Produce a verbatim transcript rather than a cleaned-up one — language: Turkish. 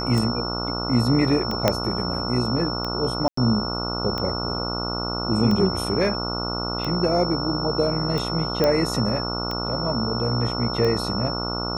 İzmir, İzmir'i kastediyorum yani. İzmir Osmanlı'nın toprakları uzunca bir süre. Şimdi abi bu modernleşme hikayesine, tamam modernleşme hikayesine